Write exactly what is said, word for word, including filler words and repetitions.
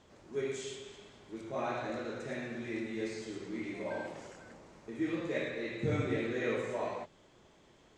which required another ten million years to re-evolve. If you look at a Permian layer of rock,